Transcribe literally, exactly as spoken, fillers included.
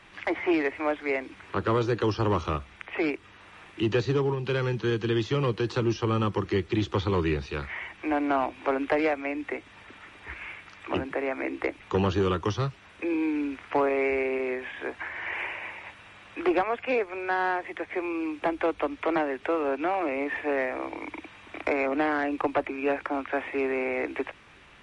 Sí, decimos bien. Acabas de causar baja. Sí. ¿Y te has ido voluntariamente de televisión o te echa Luis Solana porque crispas a la audiencia? No, no, voluntariamente. Voluntariamente. ¿Cómo ha sido la cosa? Mm, pues... digamos que una situación un tanto tontona del todo, ¿no? Es eh, eh, una incompatibilidad con otra serie de... de